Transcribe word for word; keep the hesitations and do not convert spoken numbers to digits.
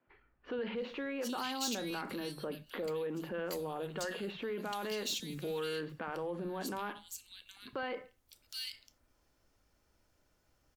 So the history of the island, I'm not going to like go into a lot of dark history about it, wars, battles, and whatnot. But